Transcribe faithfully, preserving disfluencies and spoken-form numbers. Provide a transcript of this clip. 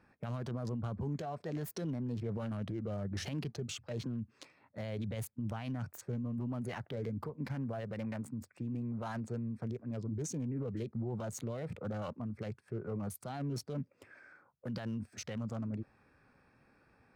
Wir haben heute mal so ein paar Punkte auf der Liste, nämlich wir wollen heute über Geschenketipps sprechen, äh, die besten Weihnachtsfilme und wo man sie aktuell denn gucken kann, weil bei dem ganzen Streaming-Wahnsinn verliert man ja so ein bisschen den Überblick, wo was läuft oder ob man vielleicht für irgendwas zahlen müsste. Und dann stellen wir uns auch nochmal die